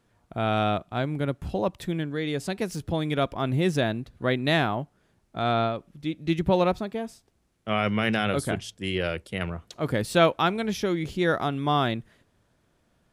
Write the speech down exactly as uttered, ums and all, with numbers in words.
Uh, I'm going to pull up TuneIn Radio. Suncast is pulling it up on his end right now. Uh, did, did you pull it up, Suncast? Uh, I might not have okay. switched the uh, camera. Okay, so I'm going to show you here on mine.